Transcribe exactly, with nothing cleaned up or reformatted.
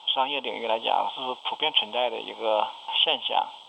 商业领域来讲是普遍存在的一个现象。